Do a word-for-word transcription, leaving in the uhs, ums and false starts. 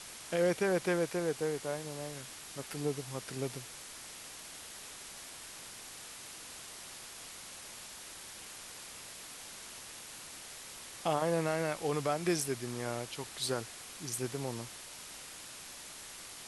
Evet evet evet evet evet, aynen aynen. Hatırladım hatırladım. Aynen aynen, onu ben de izledim ya, çok güzel. İzledim onu.